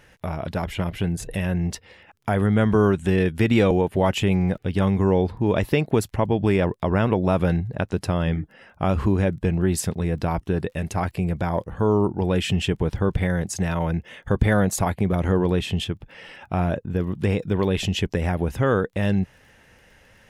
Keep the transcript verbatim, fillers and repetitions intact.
uh, adoption options. And I remember the video of watching a young girl who I think was probably a, around eleven at the time, uh, who had been recently adopted, and talking about her relationship with her parents now, and her parents talking about her relationship, uh, the they, the relationship they have with her. And